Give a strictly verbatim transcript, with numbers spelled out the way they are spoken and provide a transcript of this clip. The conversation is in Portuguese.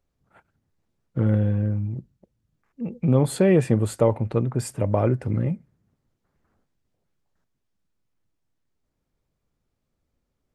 É, não sei, assim, você estava contando com esse trabalho também?